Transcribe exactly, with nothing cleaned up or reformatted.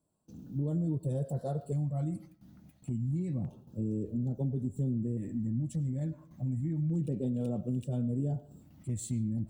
lugar me gustaría destacar que es un rally que lleva eh, una competición de, de mucho nivel a municipios muy pequeños de la provincia de Almería, que sin